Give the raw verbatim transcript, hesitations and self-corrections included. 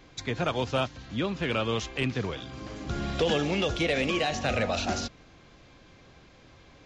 que Zaragoza y once grados en Teruel. Todo el mundo quiere venir a estas rebajas.